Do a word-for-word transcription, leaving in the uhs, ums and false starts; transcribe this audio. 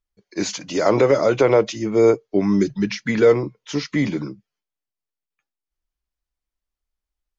ist die andere Alternative, um mit Mitspielern zu spielen.